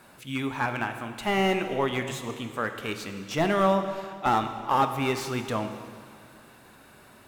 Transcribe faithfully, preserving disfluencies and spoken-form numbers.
If you have an iPhone ten or you're just looking for a case in general, um, obviously don't